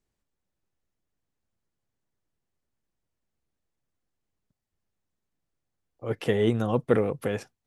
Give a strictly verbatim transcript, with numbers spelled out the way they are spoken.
Ok, no, pero pues.